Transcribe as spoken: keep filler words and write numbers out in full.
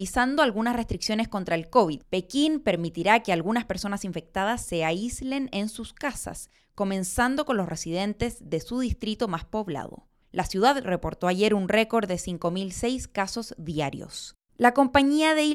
Realizando algunas restricciones contra el COVID. Pekín permitirá que algunas personas infectadas se aíslen en sus casas, comenzando con los residentes de su distrito más poblado. La ciudad reportó ayer un récord de cinco mil seis casos diarios. La compañía de